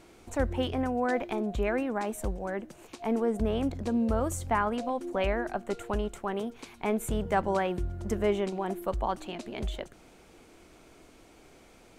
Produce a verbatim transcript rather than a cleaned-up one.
Walter Payton Award and Jerry Rice Award, and was named the most valuable player of the twenty twenty N C double A Division one Football Championship.